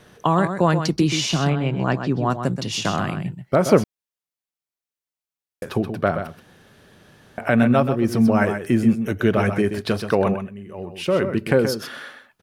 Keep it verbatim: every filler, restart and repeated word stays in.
aren't going to be shining like you want them to shine. That's a talked about. And another reason why it isn't a good idea to just go on any old show, because